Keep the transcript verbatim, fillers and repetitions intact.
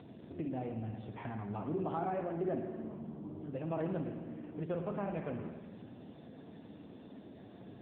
ഇല്ല എന്നാണ്. സുബ്ഹാനല്ലാഹ്. ഒരു മഹാനായ പണ്ഡിതൻ അദ്ദേഹം പറയുന്നുണ്ട്, ഒരു ചെറുപ്പക്കാരനെ കണ്ടു.